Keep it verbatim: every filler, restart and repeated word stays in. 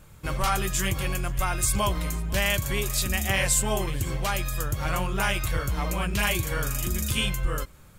I'm probably drinking and I'm probably smoking. Bad bitch and the ass swollen. You wife her, I don't like her. I one night her, you can keep her.